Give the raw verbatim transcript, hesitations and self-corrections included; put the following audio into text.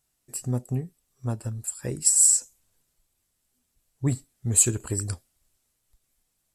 Est-il maintenu, madame Fraysse ? Oui, monsieur le président.